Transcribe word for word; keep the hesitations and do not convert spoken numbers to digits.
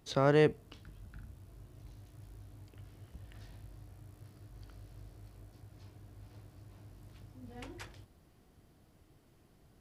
सारे